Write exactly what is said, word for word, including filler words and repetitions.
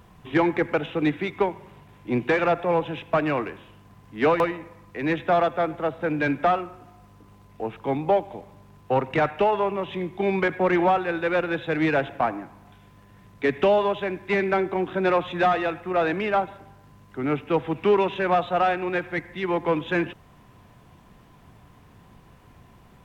La que personifico integra a todos los españoles y hoy, en esta hora tan trascendental, os convoco porque a todos nos incumbe por igual el deber de servir a España. Que todos entiendan con generosidad y altura de miras que nuestro futuro se basará en un efectivo consenso